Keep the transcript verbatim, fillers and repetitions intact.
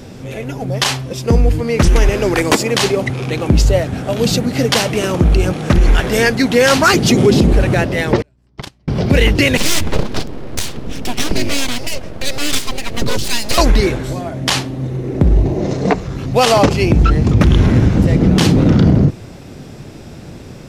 They know, man. It's no more for me to explain. They know when they gonna see the video, they gonna be sad. I wish we could have got down with them. Uh, damn, you damn right you wish you could have got down with them. But it didn't happen. Go sign no deals. Well, all G's, man.